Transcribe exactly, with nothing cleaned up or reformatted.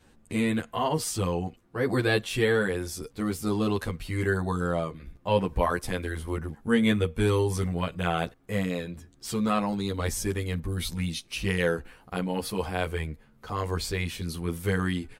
And also, right where that chair is, there was the little computer where um, all the bartenders would ring in the bills and whatnot. And so not only am I sitting in Bruce Lee's chair, I'm also having conversations with very